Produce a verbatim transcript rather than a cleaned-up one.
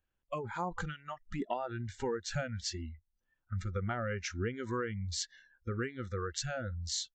Oh, how can I not be ardent for eternity, and for the marriage ring of rings, the ring of the returns?